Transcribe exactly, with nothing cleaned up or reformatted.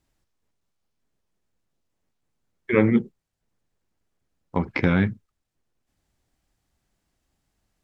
Finalmente- Ok.